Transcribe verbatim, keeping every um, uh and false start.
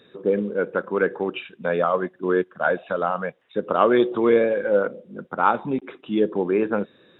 potem tako rekoč najavi, kdo je kralj salame. Se pravi, to je praznik, ki je povezan s